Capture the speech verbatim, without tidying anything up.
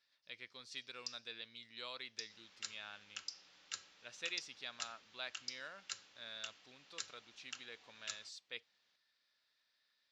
e che considero una delle migliori degli ultimi anni. La serie si chiama Black Mirror, eh, appunto, traducibile come specchio.